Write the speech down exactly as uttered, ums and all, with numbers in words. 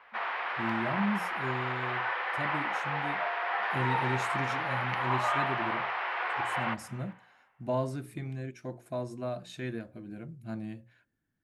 Yalnız, eee, tabii şimdi ele eleştirici, yani, eleştirebilirim Türk sinemasını. Bazı filmleri çok fazla şey de yapabilirim, hani